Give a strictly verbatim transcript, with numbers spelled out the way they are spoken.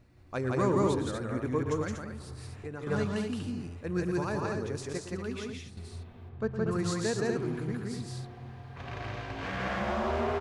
I arose and argued about trifles, in a high key, and with violent gesticulations. But the noise steadily increased.